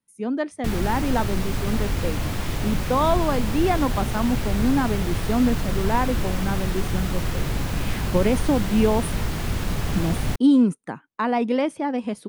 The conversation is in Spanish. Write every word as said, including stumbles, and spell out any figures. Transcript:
Del celular y la bendición de Facebook. Y todo el día nos pasamos con una bendición del celular y con una bendición de Facebook. Por eso Dios nos insta a la iglesia de Jesús